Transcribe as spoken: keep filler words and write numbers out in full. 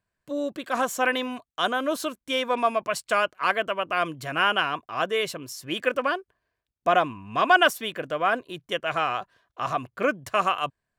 पूपिकः सरणिम् अननुसृत्यैव मम पश्चात् आगतवतां जनानाम् आदेशं स्वीकृतवान्, परं मम न स्वीकृतवान् इत्यतः अहं क्रुद्धः अभवम्।